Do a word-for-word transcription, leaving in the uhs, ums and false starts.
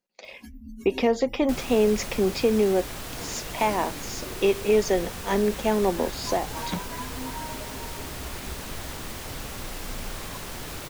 Because it contains continuous paths, it is an uncountable set.